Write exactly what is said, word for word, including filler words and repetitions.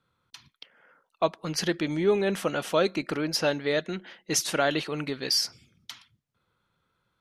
Ob unsere Bemühungen von Erfolg gekrönt sein werden, ist freilich ungewiss.